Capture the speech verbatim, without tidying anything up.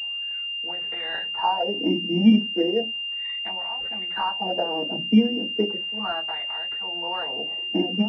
with their ties and history. And we're also going to be talking about Ophelia Fukushima by Arto Lori. And